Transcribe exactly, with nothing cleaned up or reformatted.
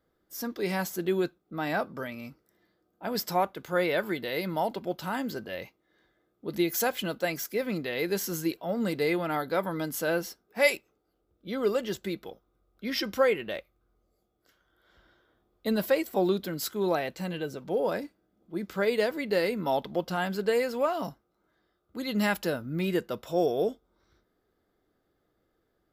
It simply has to do with my upbringing. I was taught to pray every day, multiple times a day. With the exception of Thanksgiving Day, this is the only day when our government says, "Hey, you religious people, you should pray today." In the faithful Lutheran school I attended as a boy, we prayed every day, multiple times a day as well. We didn't have to meet at the pole.